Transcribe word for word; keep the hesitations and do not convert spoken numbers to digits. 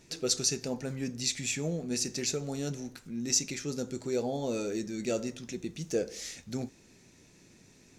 parce que c'était en plein milieu de discussion, mais c'était le seul moyen de vous laisser quelque chose d'un peu cohérent euh, et de garder toutes les pépites. Donc